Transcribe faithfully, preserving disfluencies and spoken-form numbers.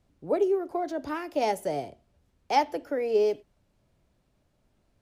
Where do you record your podcast at? At the crib.